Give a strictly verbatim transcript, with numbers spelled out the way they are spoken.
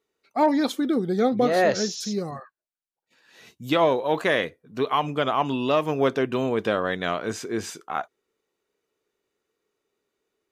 Oh yes, we do. The Young Bucks yes. and H T R. Yo, okay. I'm gonna. I'm loving what they're doing with that right now. It's. It's. I,